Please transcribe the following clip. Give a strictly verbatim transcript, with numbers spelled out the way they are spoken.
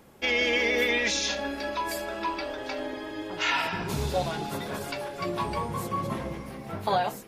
Hold on. Hello?